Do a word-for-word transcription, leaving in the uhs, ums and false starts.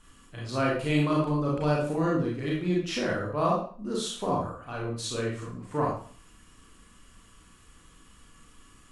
As I came up on the platform, they gave me a chair about this far, I would say, from the front.